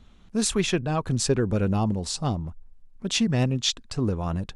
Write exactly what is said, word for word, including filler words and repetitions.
This we should now consider but a nominal sum, but she managed to live on it.